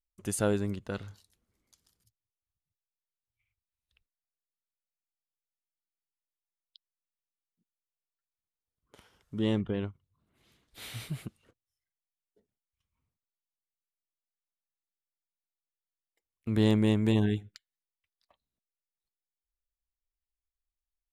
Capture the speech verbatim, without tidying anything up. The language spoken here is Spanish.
te sabes en guitarra? Bien, pero. Bien, bien, bien ahí.